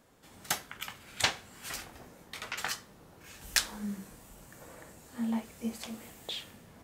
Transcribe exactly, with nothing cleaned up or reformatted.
Um, I like this image.